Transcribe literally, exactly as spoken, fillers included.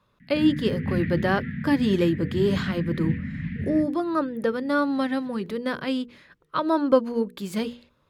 ꯑꯩꯒꯤ ꯑꯀꯣꯏꯕꯗ ꯀꯔꯤ ꯂꯩꯕꯒꯦ ꯍꯥꯏꯕꯗꯨ ꯎꯕ ꯉꯝꯗꯕꯅ ꯃꯔꯝ ꯑꯣꯏꯗꯨꯅ ꯑꯩ ꯑꯃꯝꯕꯕꯨ ꯀꯤꯖꯩ꯫